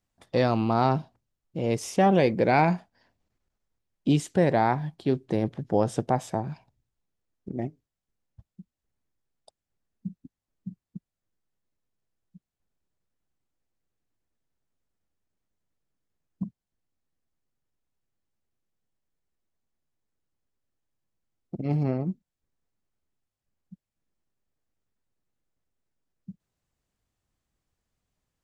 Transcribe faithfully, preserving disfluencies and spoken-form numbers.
É amar, é se alegrar e esperar que o tempo possa passar, né? Uhum.